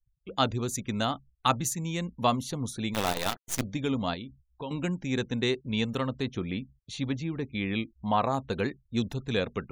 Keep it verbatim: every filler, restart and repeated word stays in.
അധിവസിക്കുന്ന അബിസിനിയൻ വംശ-മുസ്ലീങ്ങളായ സിദ്ദികളുമായി കൊങ്കൺ തീരത്തിന്റെ നിയന്ത്രണത്തെച്ചൊല്ലി ശിവജിയുടെ കീഴിൽ മറാത്തകൾ യുദ്ധത്തിലേർപ്പെട്ടു.